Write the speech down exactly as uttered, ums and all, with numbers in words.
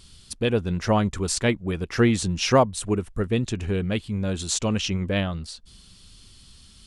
It's better than trying to escape where the trees and shrubs would have prevented her making those astonishing bounds.